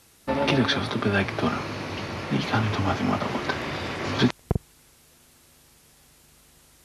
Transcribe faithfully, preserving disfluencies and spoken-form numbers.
Κοίταξε αυτό το παιδάκι τώρα. Έχει κάνει το μάθημα ποτέ.